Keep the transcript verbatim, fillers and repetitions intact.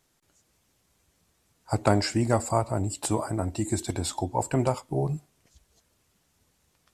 Hat dein Schwiegervater nicht so ein antikes Teleskop auf dem Dachboden?